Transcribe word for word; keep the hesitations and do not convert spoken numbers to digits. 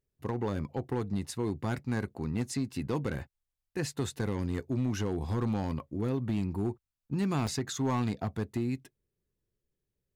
problém oplodniť svoju partnerku necíti dobre, testosterón je u mužov hormón well-beingu, nemá sexuálny apetít,